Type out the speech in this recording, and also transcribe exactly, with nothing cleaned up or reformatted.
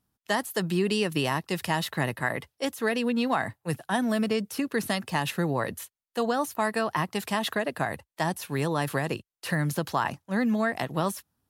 That's the beauty of the Active Cash credit card. It's ready when you are with unlimited two percent cash rewards. The Wells Fargo Active Cash credit card. That's real life ready. Terms apply. Learn more at Wells